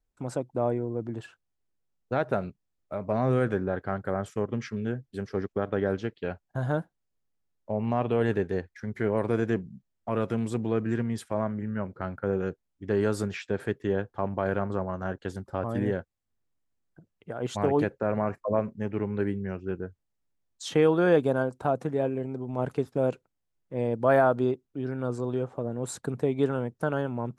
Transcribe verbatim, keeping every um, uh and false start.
Yapmasak daha iyi olabilir. Zaten e, bana da öyle dediler kanka. Ben sordum şimdi. Bizim çocuklar da gelecek ya. Hı hı. Onlar da öyle dedi. Çünkü orada dedi aradığımızı bulabilir miyiz falan bilmiyorum kanka dedi. Bir de yazın işte Fethiye tam bayram zamanı herkesin tatili Aynen. ya. Ya işte o Marketler mark falan ne durumda bilmiyoruz dedi. şey oluyor ya, genel tatil yerlerinde bu marketler e, bayağı bir ürün azalıyor falan. O sıkıntıya girmemekten aynen